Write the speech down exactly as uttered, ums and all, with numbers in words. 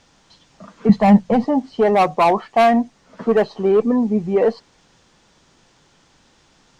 ist ein essenzieller Baustein für das Leben, wie wir es